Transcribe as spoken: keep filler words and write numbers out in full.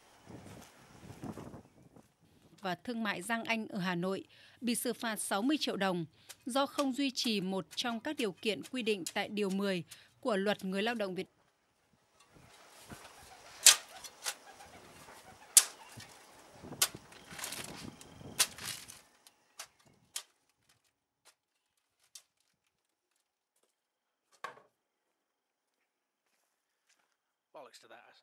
và Thương mại Giang Anh ở Hà Nội bị xử phạt sáu mươi triệu đồng do không duy trì một trong các điều kiện quy định tại Điều mười của Luật Người lao động Việt Nam. Bollocks to that.